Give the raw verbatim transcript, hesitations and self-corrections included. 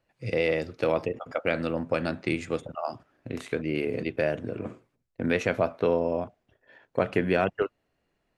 e tutte le volte mi tocca prenderlo un po' in anticipo, se no rischio di di perderlo. Invece hai fatto qualche viaggio?